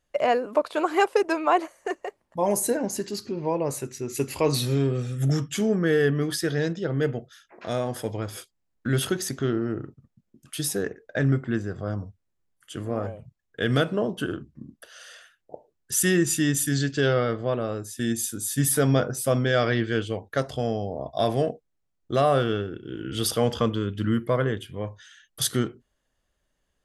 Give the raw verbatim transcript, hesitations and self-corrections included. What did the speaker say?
elle. Donc tu n'as rien fait de mal. Bah, on sait, on sait tous que voilà, cette, cette phrase veut, veut tout, mais, mais aussi rien dire. Mais bon, euh, enfin bref. Le truc, c'est que, tu sais, elle me plaisait vraiment. Tu vois. Ouais. Et maintenant, tu- si, si, si j'étais, euh, voilà, si, si si ça m'a- ça m'est arrivé genre quatre ans avant, là, euh, je serais en train de, de lui parler, tu vois. Parce que